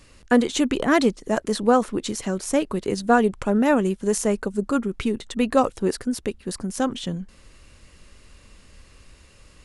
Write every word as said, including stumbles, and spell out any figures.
And it should be added that this wealth which is held sacred is valued primarily for the sake of the good repute to be got through its conspicuous consumption.